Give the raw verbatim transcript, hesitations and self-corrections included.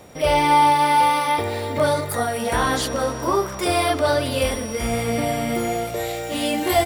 Был кояш, был күкте, был ерде.